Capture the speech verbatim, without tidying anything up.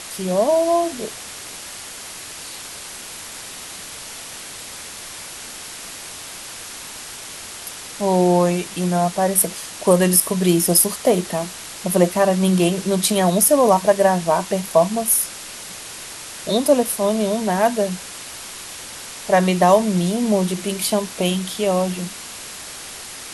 Que ódio. Foi, e não apareceu. Quando eu descobri isso, eu surtei, tá? Eu falei, cara, ninguém, não tinha um celular pra gravar a performance, um telefone, um nada, pra me dar o mimo de Pink Champagne, que ódio.